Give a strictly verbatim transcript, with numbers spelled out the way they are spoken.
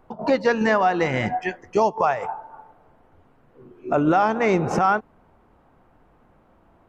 के चलने वाले हैं चौपाए। अल्लाह ने इंसान